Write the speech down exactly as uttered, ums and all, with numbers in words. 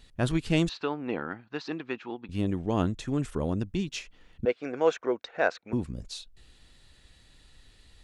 As we came still nearer, this individual began to run to and fro on the beach, making the most grotesque movements.